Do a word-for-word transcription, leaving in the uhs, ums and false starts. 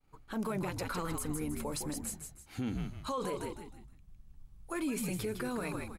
I'm going back to call in some reinforcements. Hmm. Hold it. Where do you think you're going?